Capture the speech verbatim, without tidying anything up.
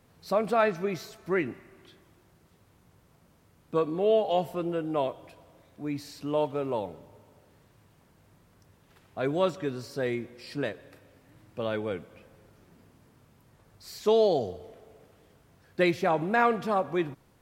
Sometimes we sprint, but more often than not, we slog along. I was going to say schlep, but I won't. Soar. They shall mount up with